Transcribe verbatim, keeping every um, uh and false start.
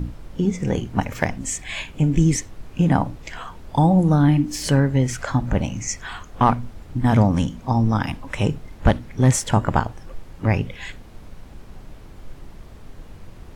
easily, my friends. And these, you know, online service companies are not only online, okay, but let's talk about them, right?